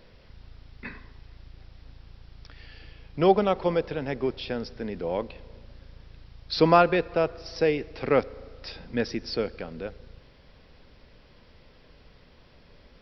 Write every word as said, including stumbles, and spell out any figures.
Någon har kommit till den här gudstjänsten idag som arbetat sig trött med sitt sökande.